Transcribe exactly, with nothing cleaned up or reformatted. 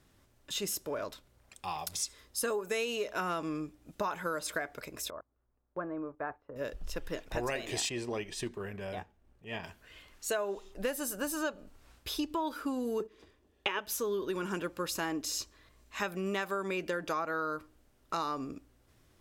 She's spoiled. Obs. So they um, bought her a scrapbooking store when they moved back to, to Pennsylvania. Oh, right, because she's like super into... Yeah. yeah. So this is this is a people who absolutely one hundred percent have never made their daughter um,